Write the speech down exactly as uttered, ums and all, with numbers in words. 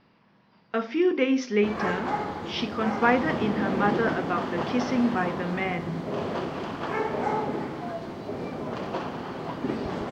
A few days later, she confided in her mother about the kissing by the man.